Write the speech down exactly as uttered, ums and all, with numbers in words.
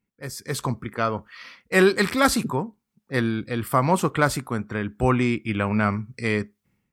es, es complicado. El, el clásico, el, el famoso clásico entre el Poli y la UNAM, eh,